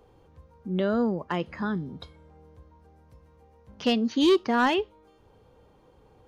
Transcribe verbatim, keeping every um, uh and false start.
No, I can't. Can he dive?